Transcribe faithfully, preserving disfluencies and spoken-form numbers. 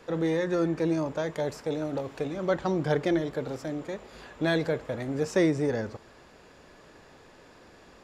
भी है जो इनके लिए होता है, कैट्स के लिए और डॉग के लिए, बट हम घर के नेल कटर से इनके नेल कट करेंगे जिससे ईजी रहे। तो